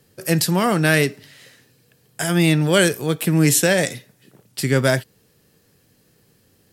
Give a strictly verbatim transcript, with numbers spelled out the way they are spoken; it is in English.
And tomorrow night, I mean, what what can we say to go back?